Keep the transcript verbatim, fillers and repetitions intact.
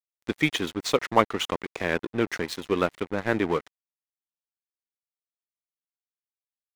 the features with such microscopic care that no traces were left of their handiwork.